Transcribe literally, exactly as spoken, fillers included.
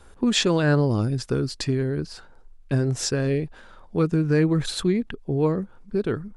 Who shall analyze those tears and say whether they were sweet or bitter?